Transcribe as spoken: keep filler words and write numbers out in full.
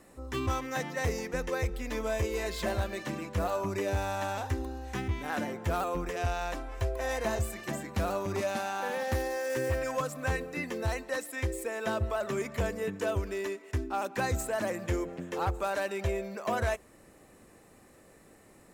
Mamma jaibe kwa ikini baiye shalame kini kauria Nara kauria Era sikisi kauria It was nineteen ninety-six Ela palo ikanye tauni Akaisara indup Apara ningin ora